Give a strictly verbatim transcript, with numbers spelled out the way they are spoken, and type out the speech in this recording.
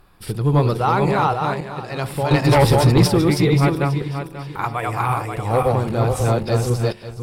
Das muss man mal sagen, ja, in einer Form, die auch nicht so lustig ist, aber ja, der Horror, das ist halt